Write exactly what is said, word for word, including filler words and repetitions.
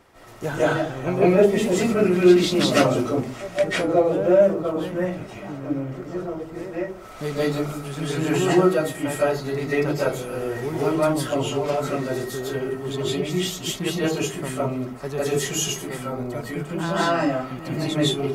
Ja, ja. En we hebben misschien zitten met de journalist niet snel zo komen. Ik ga alles bij, we gaan alles mee. Nee, dus zo dat u feit dat ik denk dat dat Holland gaan zo laten dat het een speciaal stuk van het natuurkunst is. Ah ja.